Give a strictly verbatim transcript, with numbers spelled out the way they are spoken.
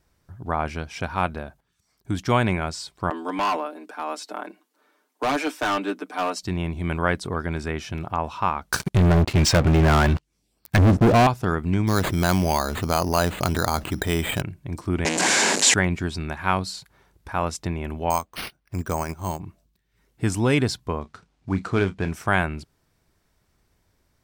Raja Shehadeh, who's joining us from Ramallah in Palestine. Raja founded the Palestinian human rights organization Al-Haq in nineteen seventy-nine, and he's the author of numerous memoirs about life under occupation, including Strangers in the House, Palestinian Walks, and Going Home. His latest book, We Could Have Been Friends,